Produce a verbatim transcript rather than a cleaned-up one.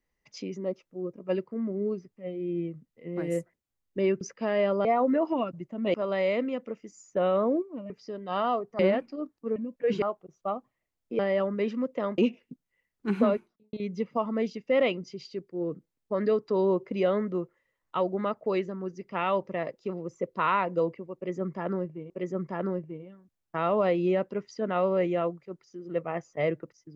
artista, né, tipo, eu trabalho com música e é, Pois. meio que música ela é o meu hobby também. Ela é minha profissão, ela é profissional e Hum. tal, por meu projeto pessoal, e ela é ao mesmo tempo. Só Uhum. que de formas diferentes, tipo, quando eu tô criando alguma coisa musical para que você paga ou que eu vou apresentar num evento, apresentar num evento, tal, aí a profissional aí é algo que eu preciso levar a sério, que eu preciso